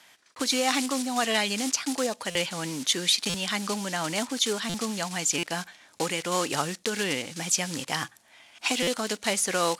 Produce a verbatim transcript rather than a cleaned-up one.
호주의 한국 영화를 알리는 창구 역할을 해온 주시린이 한국문화원의 호주 한국영화제가 올해로 열 도를 맞이합니다. 해를 거듭할수록